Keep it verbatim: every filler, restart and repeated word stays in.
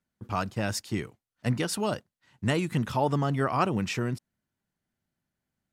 podcast queue. And guess what? Now you can call them on your auto insurance